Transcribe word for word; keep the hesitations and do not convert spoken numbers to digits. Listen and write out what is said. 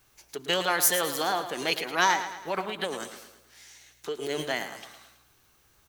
to build ourselves up and make it right, what are we doing? Putting them down.